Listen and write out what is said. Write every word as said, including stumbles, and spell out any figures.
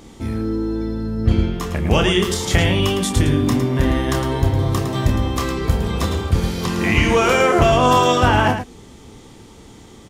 And what it's changed to now. You were all I